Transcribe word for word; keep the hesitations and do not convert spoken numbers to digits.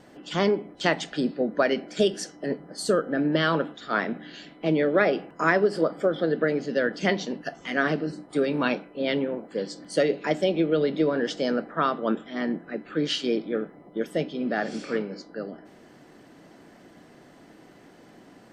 can catch people, but it takes a certain amount of time. And you're right, I was the first one to bring it to their attention, and I was doing my annual visit. So I think you really do understand the problem, and I appreciate your, your thinking about it and putting this bill in.